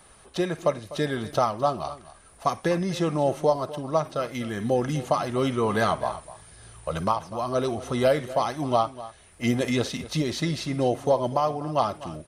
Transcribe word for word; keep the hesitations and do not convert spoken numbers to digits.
tele fa tele le taulanga fa peni se no fuanga tulata i le moli fa i loilo le ava o le mafuanga le o fai ai fa i unga ina ia si tia i si no fuanga maulunga atu